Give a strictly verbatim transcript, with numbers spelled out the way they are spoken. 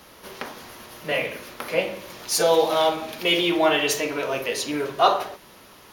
negative, okay? So um, maybe you want to just think of it like this. You move up,